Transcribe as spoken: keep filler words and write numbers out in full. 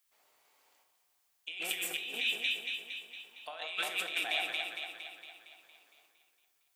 एक फिफ्टी और एक फिफ्टी फाइव।